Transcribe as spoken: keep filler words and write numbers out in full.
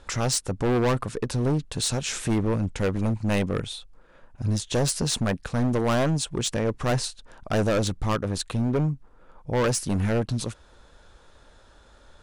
trust the bulwark of Italy to such feeble and turbulent neighbours, and his justice might claim the lands which they oppressed, either as a part of his kingdom, or as the inheritance of